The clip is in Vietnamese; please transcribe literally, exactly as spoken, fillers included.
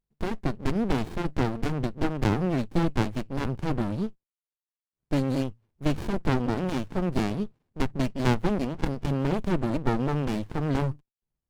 Kế tục vấn đề phi tù đang được đông đảo người chơi tại Việt Nam theo đuổi. Tuy nhiên, việc phi tù mỗi ngày không dễ, đặc biệt là với những thành viên mới theo đuổi bộ môn này không lâu.